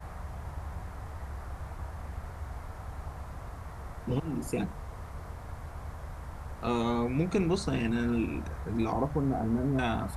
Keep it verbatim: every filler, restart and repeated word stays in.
مهندس يعني. آه ممكن، بص يعني أنا اللي أعرفه إن ألمانيا